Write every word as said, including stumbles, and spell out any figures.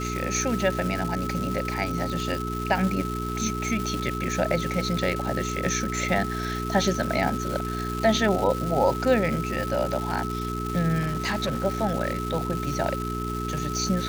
学术这方面的话，你肯定得看一下，就是当地具体就比如说 education 这一块的学术圈它是怎么样子的。但是我我个人觉得的话，嗯，它整个氛围都会比较就是轻